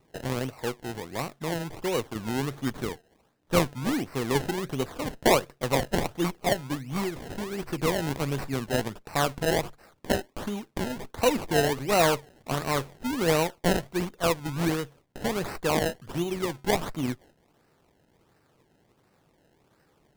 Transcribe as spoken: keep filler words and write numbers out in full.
and hope there's a lot more in store for you in the future. Thank you for listening to the first part of our Athlete of the Year series today on the Michigan Dolphins podcast. Part two is posted as well on our female Athlete of the Year tennis star, Julia Bosky.